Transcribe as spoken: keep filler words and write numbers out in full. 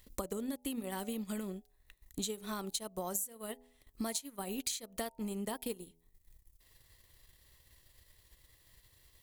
पदोन्नती मिळावी म्हणून जेव्हा आमच्या बॉसजवळ माझी वाईट शब्दात निंदा केली